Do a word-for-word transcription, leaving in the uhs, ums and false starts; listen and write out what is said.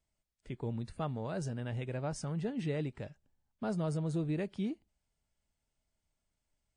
Ficou muito famosa, né, na regravação de Angélica. Mas nós vamos ouvir aqui